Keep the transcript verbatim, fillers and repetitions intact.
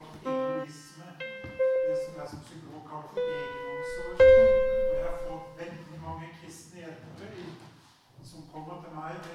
egoisme, det som er som psykolog kaller for egenomsorg. Og jeg har fått veldig mange kristne hjelpere som kommer til meg